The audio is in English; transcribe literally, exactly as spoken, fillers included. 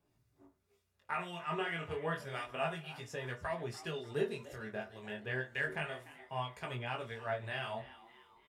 I don't. I'm not going to put words in their mouth, but I think you could say they're probably still living through that lament. They're they're kind of uh, coming out of it right now.